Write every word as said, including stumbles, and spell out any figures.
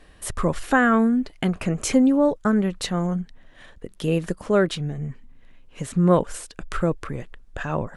the profound and continual undertone that gave the clergyman his most appropriate power.